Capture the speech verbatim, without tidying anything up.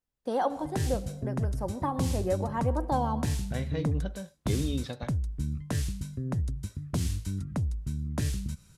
Thế ông có thích được được được sống trong thế giới của Harry Potter không? Đây thấy cũng thích á, kiểu như sao ta,